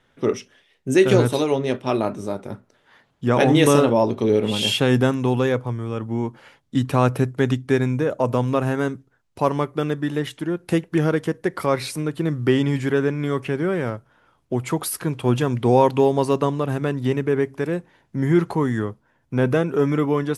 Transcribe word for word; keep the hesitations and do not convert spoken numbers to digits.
kurur. Zeki Evet. olsalar onu yaparlardı zaten. Ya Ben niye onu sana da bağlı kalıyorum hani? şeyden dolayı yapamıyorlar. Bu itaat etmediklerinde adamlar hemen parmaklarını birleştiriyor. Tek bir harekette karşısındakinin beyin hücrelerini yok ediyor ya. O çok sıkıntı hocam. Doğar doğmaz adamlar hemen yeni bebeklere mühür koyuyor. Neden? Ömrü boyunca